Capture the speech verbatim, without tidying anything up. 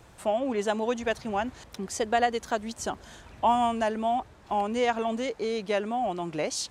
ou les amoureux du patrimoine. Donc cette balade est traduite en allemand, en néerlandais et également en anglais.